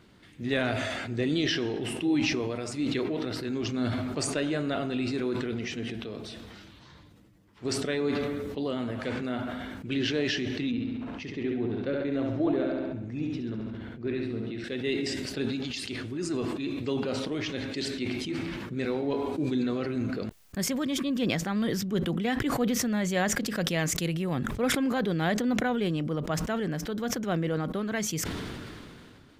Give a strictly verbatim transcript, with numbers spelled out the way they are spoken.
Для дальнейшего устойчивого развития отрасли нужно постоянно анализировать рыночную ситуацию, выстраивать планы как на ближайшие три-четыре года, так и на более длительном горизонте, исходя из стратегических вызовов и долгосрочных перспектив мирового угольного рынка. На сегодняшний день основной сбыт угля приходится на Азиатско-Тихоокеанский регион. В прошлом году на этом направлении было поставлено сто двадцать два миллиона тонн российского.